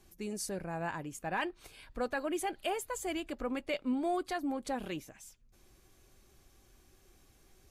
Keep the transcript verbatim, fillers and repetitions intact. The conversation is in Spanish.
Tinso y Rada Aristarán protagonizan esta serie que promete muchas, muchas risas.